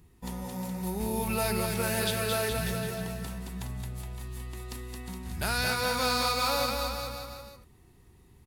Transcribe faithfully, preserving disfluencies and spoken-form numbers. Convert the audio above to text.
Move like a flashlight.